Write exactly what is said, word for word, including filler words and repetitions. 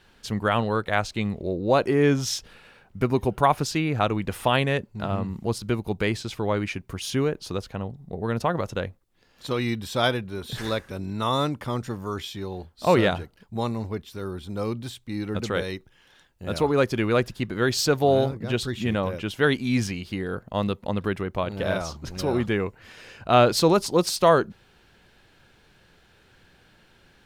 some groundwork asking, well, what is biblical prophecy? How do we define it? Mm-hmm. Um, what's the biblical basis for why we should pursue it? So that's kind of what we're going to talk about today. So you decided to select a non-controversial oh, subject, yeah. one on which there is no dispute or that's debate. Right. Yeah. That's what we like to do. We like to keep it very civil, well, just you know, that. just very easy here on the on the Bridgeway podcast. Yeah, That's yeah. what we do. Uh, so let's let's start.